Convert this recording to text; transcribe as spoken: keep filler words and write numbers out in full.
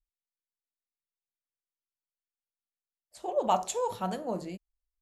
서로 맞춰가는 거지.